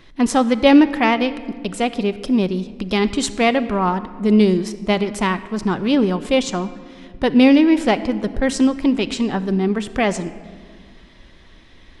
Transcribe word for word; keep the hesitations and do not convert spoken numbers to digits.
And so the Democratic Executive Committee began to spread abroad the news that its act was not really official, but merely reflected the personal conviction of the members present.